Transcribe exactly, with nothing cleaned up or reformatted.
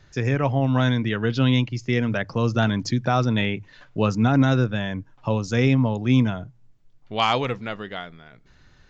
to hit a home run in the original Yankee Stadium that closed down in two thousand eight was none other than Jose Molina. Wow, I would have never gotten that.